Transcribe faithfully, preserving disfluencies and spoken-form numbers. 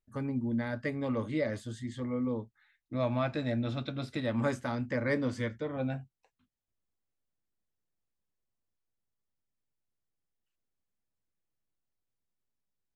con ninguna tecnología. Eso sí, solo lo, lo vamos a tener nosotros los que ya hemos estado en terreno, ¿cierto, Ronald?